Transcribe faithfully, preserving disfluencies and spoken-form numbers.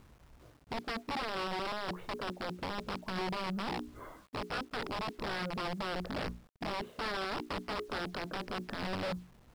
Msafara unaendelea kufika kwa upande kwa nguvu, upepo ulipoongezeka na ishara upepo ukakata tamaa.